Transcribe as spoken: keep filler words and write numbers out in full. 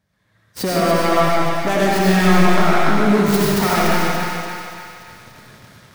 So uh, that is now uh, moved to type.